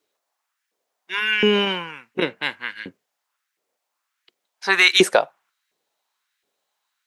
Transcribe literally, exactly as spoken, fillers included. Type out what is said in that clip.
うーん。うん、うん、うん、うん。それでいいですか？